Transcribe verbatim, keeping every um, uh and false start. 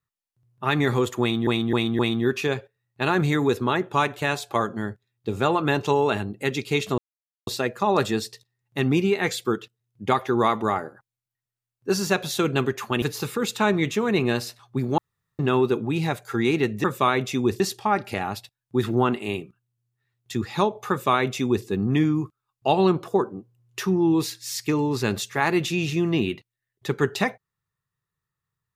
I'm your host, Wayne, Wayne, Wayne, Wayne Yurcha, and I'm here with my podcast partner, developmental and educational psychologist and media expert, Doctor Rob Reier. This is episode number twenty. If it's the first time you're joining us, we want you to know that we have created to provide you with this podcast with one aim, to help provide you with the new, all-important tools, skills, and strategies you need to protect